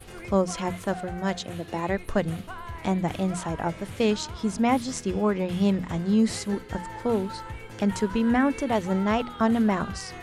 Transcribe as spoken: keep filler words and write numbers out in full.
Both had suffered much in the batter pudding, and the inside of the fish, His Majesty ordered him a new suit of clothes, and to be mounted as a knight on a mouse.